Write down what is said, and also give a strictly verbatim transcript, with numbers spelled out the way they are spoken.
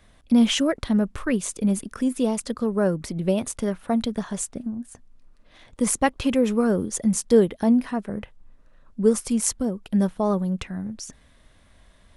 In a short time a priest in his ecclesiastical robes advanced to the front of the hustings. The spectators rose and stood uncovered, whilst he spoke in the following terms.